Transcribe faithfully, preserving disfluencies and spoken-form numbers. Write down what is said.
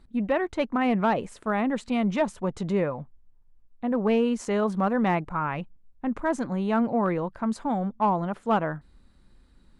You'd better take my advice, for I understand just what to do." And away sails Mother Magpie, and presently young Oriole comes home all in a flutter.